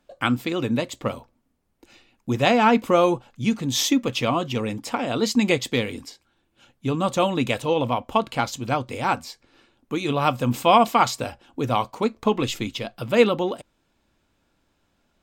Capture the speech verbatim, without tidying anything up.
Anfield Index Pro. With A I Pro, you can supercharge your entire listening experience. You'll not only get all of our podcasts without the ads, but you'll have them far faster with our quick publish feature available.